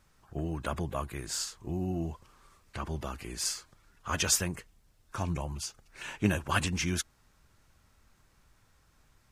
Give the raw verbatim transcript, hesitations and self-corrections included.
Oh, double buggies. Oh, double buggies. I just think, condoms. You know, why didn't you use